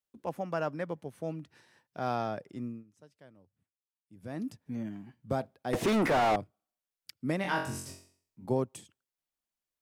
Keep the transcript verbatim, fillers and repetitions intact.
to perform, but I've never performed uh, in such kind of event. Yeah. But I think uh, many artists got